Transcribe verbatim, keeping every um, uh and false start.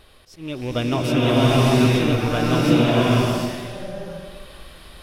Sing it, will they not sing it? Sing it, will they not sing it?